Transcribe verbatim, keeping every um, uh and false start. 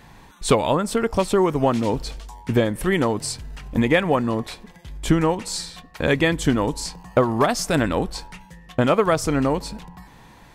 So I'll insert a cluster with one note, then three notes, and again one note, two notes, again two notes, a rest and a note, another rest and a note,